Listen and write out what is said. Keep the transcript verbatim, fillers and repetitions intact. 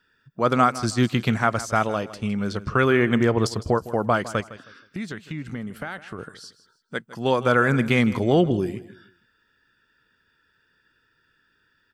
whether or not Suzuki can have a satellite team. Is Aprilia going to be able to support four bikes? Like, these are huge manufacturers that glo- that are in the game globally.